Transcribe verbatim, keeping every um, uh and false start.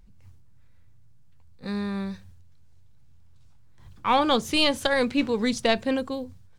Mm, I don't know. Seeing certain people reach that pinnacle